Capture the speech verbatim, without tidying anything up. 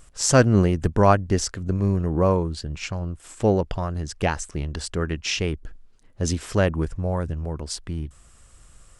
Suddenly the broad disk of the moon arose and shone full upon his ghastly and distorted shape as he fled with more than mortal speed.